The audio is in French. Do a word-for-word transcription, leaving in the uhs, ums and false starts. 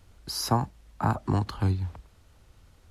cent à Montreuil